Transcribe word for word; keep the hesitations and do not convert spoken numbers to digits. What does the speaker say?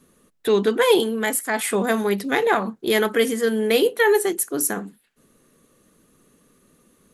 Tudo bem, mas cachorro é muito melhor. E eu não preciso nem entrar nessa discussão.